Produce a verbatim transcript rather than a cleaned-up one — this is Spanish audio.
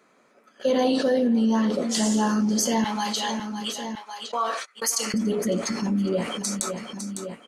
Era hijo de un hidalgo, trasladándose a Valladolid por cuestiones de pleito familiar. familiar, familiar.